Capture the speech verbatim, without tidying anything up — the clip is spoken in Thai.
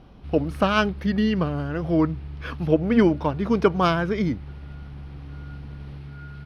ผมสร้างที่นี่มานะคุณผมไม่อยู่ก่อนที่คุณจะมาซะอีก